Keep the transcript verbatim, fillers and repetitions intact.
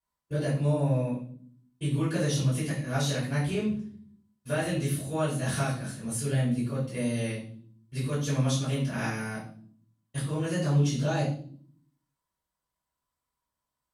לא יודע, כמו עיגול כזה שמוציא את הרעש של הקנקים, ואז הם דיווחו על זה אחר כך, הם עשו להם בדיקות, אה, בדיקות שממש מראים את ה... איך קוראים לזה? את עמוד שדרה?